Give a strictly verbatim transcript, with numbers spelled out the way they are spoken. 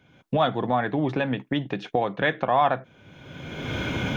moegurmaanide uus lemmik Vintage Pood Retro Art.